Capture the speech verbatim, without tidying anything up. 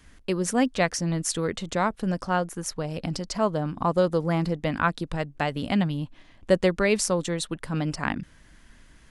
It was like Jackson and Stuart to drop from the clouds this way and to tell them, although the land had been occupied by the enemy, that their brave soldiers would come in time.